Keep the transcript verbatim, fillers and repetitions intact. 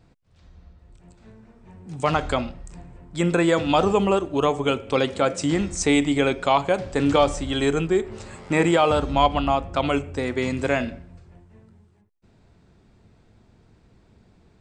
வணக்கம். இன்றைய மருதமலர் உறவுகள் தொலைக்காட்சியின் செய்திகளுக்காக தென்காசியிலிருந்து நெறியாளர் மாமன்னா தமிழ் தேவேந்திரன்.